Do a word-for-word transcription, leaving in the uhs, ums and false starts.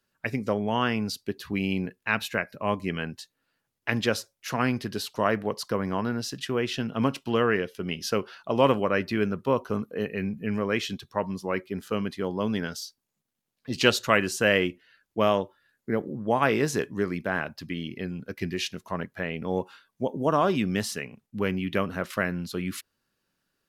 I think the lines between abstract argument and just trying to describe what's going on in a situation are much blurrier for me. So a lot of what I do in the book in, in, in relation to problems like infirmity or loneliness is just try to say, well, you know, why is it really bad to be in a condition of chronic pain? Or what what are you missing when you don't have friends, or you